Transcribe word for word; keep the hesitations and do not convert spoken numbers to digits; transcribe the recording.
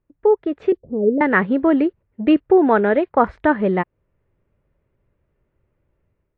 ଦୀପୁ କିଛି ଖାଇଲା ନାହିଁ ବୋଲି ଦୀପୁ ମନରେ କଷ୍ଟ ହେଲା।